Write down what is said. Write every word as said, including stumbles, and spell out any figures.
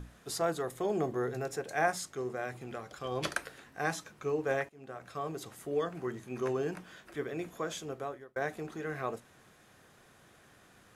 besides our phone number, and that's at ask go vacuum dot com. ask go vacuum dot com is a form where you can go in if you have any question about your vacuum cleaner, how to